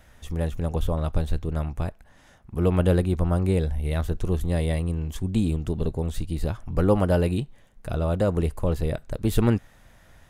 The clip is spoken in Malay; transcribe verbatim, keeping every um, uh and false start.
sembilan sembilan kosong lapan satu enam empat. Belum ada lagi pemanggil yang seterusnya yang ingin sudi untuk berkongsi kisah. Belum ada lagi. Kalau ada boleh call saya. Tapi sementara